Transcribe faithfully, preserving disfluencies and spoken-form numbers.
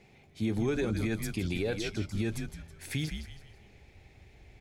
Hier wurde und wird gelehrt, studiert, viel